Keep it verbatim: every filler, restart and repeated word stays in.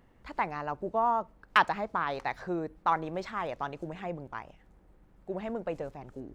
ถ้าแต่งงานแล้วกูก็อาจจะให้ไปแต่คือตอนนี้ไม่ใช่อ่ะตอนนี้กูไม่ให้มึงไปกูไม่ให้มึงไปเจอแฟนกู